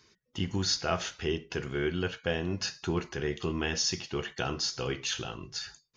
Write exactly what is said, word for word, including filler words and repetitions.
Die Gustav Peter Wöhler Band tourt regelmäßig durch ganz Deutschland.